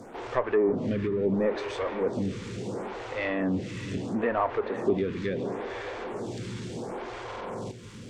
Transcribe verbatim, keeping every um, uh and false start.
probably do maybe a little mix or something with them, and then I'll put this video together.